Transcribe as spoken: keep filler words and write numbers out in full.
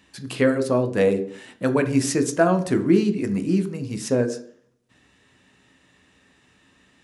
cares all day. And when he sits down to read in the evening, he says,